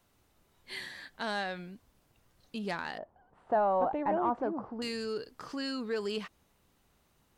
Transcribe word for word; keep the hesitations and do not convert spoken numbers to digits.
um, yeah. So and also do. Clue, Clue really